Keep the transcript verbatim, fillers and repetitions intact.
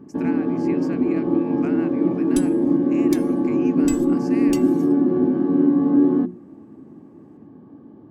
Y si él sabía cómo orar y ordenar, era lo que iba a hacer.